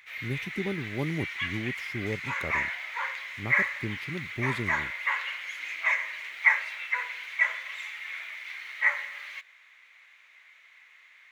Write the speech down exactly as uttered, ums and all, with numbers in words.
مےٚ چھ تمن ووٚنمت یوٗت شور نہٕ کرُن، مگر تم چھنہٕ بوزانٕے۔